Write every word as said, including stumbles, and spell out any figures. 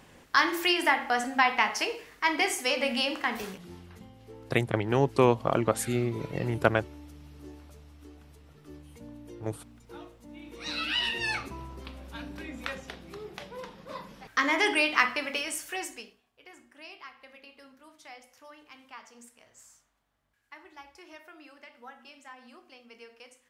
unfreeze that person by touching, and this way the game continues. treinta minutos, algo así en internet. Uf. Another great activity is Frisbee. It is great activity to improve child's throwing and catching skills. I would like to hear from you that what games are you playing with your kids.